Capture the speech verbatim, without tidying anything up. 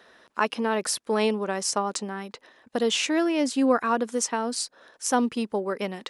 I cannot explain what I saw tonight, but as surely as you were out of this house, some people were in it.